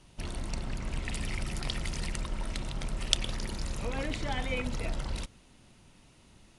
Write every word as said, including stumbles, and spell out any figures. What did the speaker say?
ಅವರು ಶಾಲೆಯಿಂದ